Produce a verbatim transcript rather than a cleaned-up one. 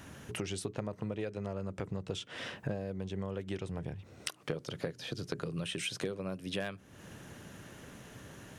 Cóż, jest to temat numer jeden, ale na pewno też e, będziemy o Legii rozmawiali. Piotrek, jak to się do tego odnosi? Wszystkiego, bo nawet widziałem